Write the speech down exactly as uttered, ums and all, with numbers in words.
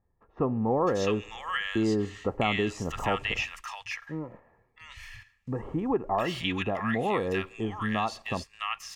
So Mores, so Mores is the foundation, is of, the culture. foundation of culture. Mm. But he would argue he would that argue Mores, that Mores is not some, is not